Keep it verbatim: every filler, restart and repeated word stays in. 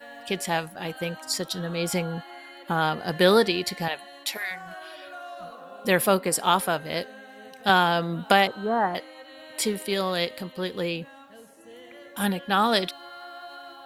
Kids have, I think, such an amazing uh, ability to kind of turn their focus off of it, um, but yet to feel it completely unacknowledged